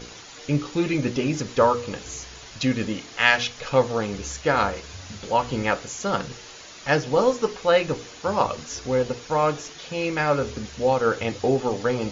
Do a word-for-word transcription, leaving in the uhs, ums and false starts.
including the days of darkness, due to the ash covering the sky, blocking out the sun, as well as the plague of frogs, where the frogs came out of the water and overran